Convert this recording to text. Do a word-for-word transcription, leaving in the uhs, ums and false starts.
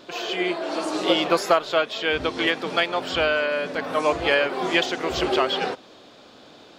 I dostarczać do klientów najnowsze technologie w jeszcze krótszym czasie.